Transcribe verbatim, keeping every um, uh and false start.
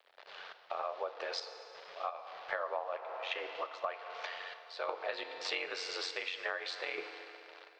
uh, what this uh, parabolic shape looks like. So as you can see, this is a stationary state.